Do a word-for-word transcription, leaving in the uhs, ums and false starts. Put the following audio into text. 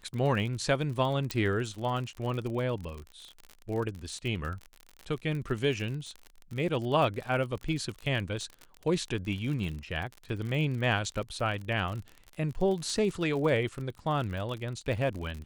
Next morning, seven volunteers launched one of the whaleboats, boarded the steamer, took in provisions, made a lug out of a piece of canvas, hoisted the Union Jack to the main mast upside down, and pulled safely away from the Clonmel against a headwind.